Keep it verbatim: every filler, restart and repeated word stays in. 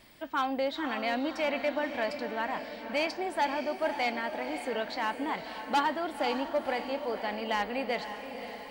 foundation અને અમી charitable trust દ્વારા દેશની સરહદો પર તૈનાત રહી સુરક્ષા આપનાર બહાદુર સૈનિકો પ્રત્યે પોતાની લાગણી દર્શાવી